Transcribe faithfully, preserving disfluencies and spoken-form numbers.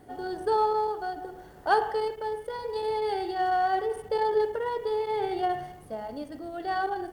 du zovadu, a kaip pasenėję, risteli pradėję, senis gulia ant